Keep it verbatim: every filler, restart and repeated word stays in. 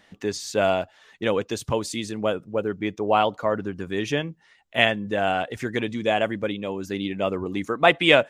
this, uh, you know, at this postseason, whether, whether it be at the wild card or their division. And uh, if you're going to do that, everybody knows they need another reliever. It might be a